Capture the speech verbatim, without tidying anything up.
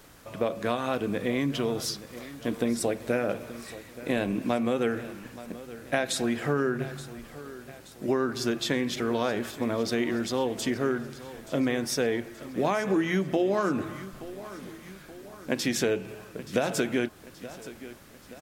about God and the angels and things like that. And my mother actually heard words that changed her life when I was eight years old. She heard a man say, "Why were you born?" And she said, "That's a good